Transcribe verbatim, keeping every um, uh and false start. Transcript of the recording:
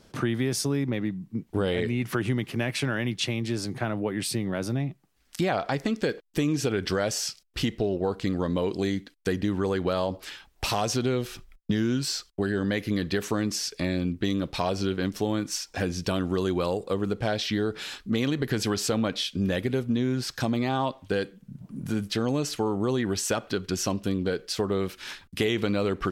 previously, maybe right. a need for human connection, or any changes in kind of what you're seeing resonate? Yeah, I think that things that address people working remotely, they do really well. Positive news where you're making a difference and being a positive influence has done really well over the past year, mainly because there was so much negative news coming out that the journalists were really receptive to something that sort of gave another